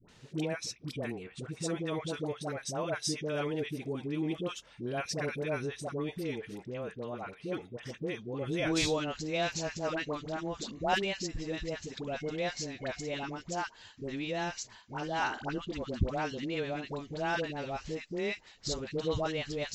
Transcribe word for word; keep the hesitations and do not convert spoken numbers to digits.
Quizás Quitanieves. Precisamente vamos a ver cómo están hasta ahora, siete de la mañana y cincuenta y un minutos, las carreteras de esta provincia y en definitiva de toda la región. Buenos días. Muy buenos días. Hasta ahora encontramos varias incidencias circulatorias en Castilla-La Mancha debidas a la, al último temporal de nieve. Van a encontrar en Albacete, sobre todo varias vías